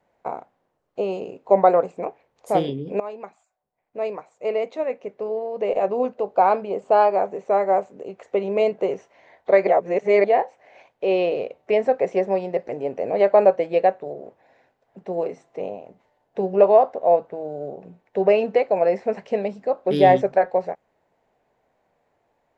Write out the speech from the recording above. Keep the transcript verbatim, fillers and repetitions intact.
ah, eh, con valores, ¿no? O sea, Sí, no hay más, no hay más. El hecho de que tú de adulto cambies, hagas, deshagas, experimentes, reglas de serias, eh, pienso que sí es muy independiente, ¿no? Ya cuando te llega tu, tu, este, tu glow up o tu, tu veinte, como le decimos aquí en México, pues ya es sí. otra cosa.